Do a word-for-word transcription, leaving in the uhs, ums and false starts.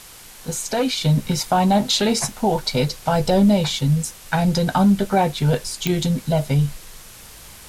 The station is financially supported by donations and an undergraduate student levy.